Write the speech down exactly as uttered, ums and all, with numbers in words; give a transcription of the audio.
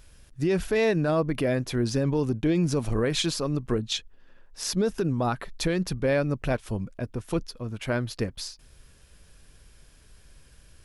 The affair now began to resemble the doings of Horatius on the bridge. Smith and Mark turned to bay on the platform at the foot of the tram steps.